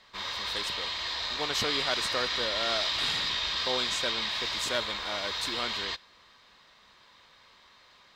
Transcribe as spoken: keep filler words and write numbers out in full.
from Facebook. I'm going to show you how to start the uh, Boeing seven fifty-seven uh, two hundred.